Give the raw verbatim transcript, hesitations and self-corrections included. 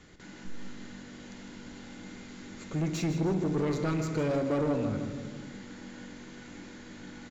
Включи группу «Гражданская оборона».